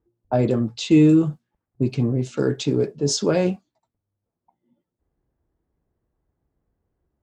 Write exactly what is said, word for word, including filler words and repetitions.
item two, we can refer to it this way.